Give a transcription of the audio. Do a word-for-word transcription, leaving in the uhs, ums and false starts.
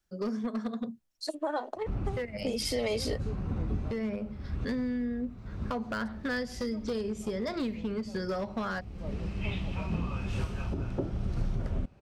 对，没事没事。对，嗯，好吧，那是这些。那你平时的话，